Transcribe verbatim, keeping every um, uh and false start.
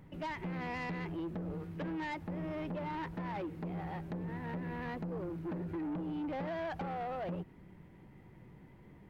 Itu mata aja aku mengira oi.